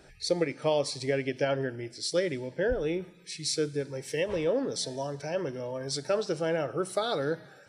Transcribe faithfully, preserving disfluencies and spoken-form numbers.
somebody called and said, you got to get down here and meet this lady. Well, apparently she said that my family owned this a long time ago. And as it comes to find out, her father